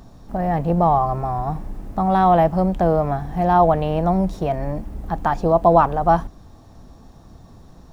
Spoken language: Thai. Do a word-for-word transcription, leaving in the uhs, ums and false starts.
ก็อย่างที่บอกอะหมอต้องเล่าอะไรเพิ่มเติมอะให้เล่าวันนี้ต้องเขียนอัตชีวประวัติแล้วปะ